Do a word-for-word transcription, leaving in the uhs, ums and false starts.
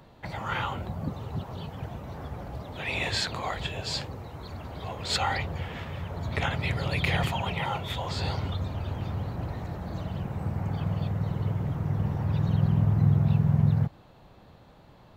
Around. But he is gorgeous. Oh, sorry. You gotta be really careful when you're on full zoom.